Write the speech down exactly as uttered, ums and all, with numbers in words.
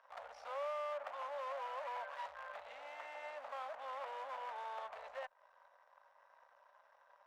Zor bu bir mahbub